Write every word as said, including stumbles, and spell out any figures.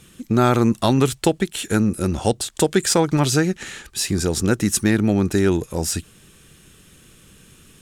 naar een ander topic, een, een hot topic zal ik maar zeggen. Misschien zelfs net iets meer momenteel als ik